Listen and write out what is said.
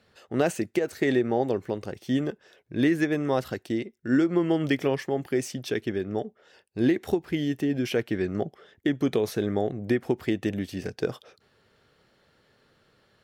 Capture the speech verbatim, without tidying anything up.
On a ces quatre éléments dans le plan de tracking, les événements à traquer, le moment de déclenchement précis de chaque événement, les propriétés de chaque événement et potentiellement des propriétés de l'utilisateur.